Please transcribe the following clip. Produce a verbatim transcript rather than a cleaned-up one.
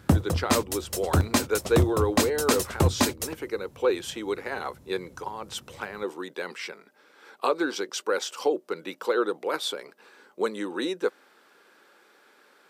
the child was born that they were aware of how significant a place he would have in God's plan of redemption. Others expressed hope and declared a blessing. When you read the